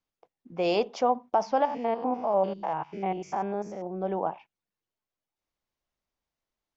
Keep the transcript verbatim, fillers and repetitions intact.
De hecho, pasó a la final como favorita, finalizando en segundo lugar.